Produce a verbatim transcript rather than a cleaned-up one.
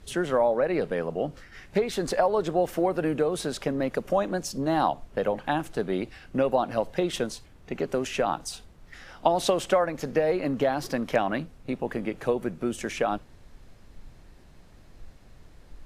Boosters are already available. Patients eligible for the new doses can make appointments now. They don't have to be Novant Health patients to get those shots. Also starting today in Gaston County, people can get COVID booster shots.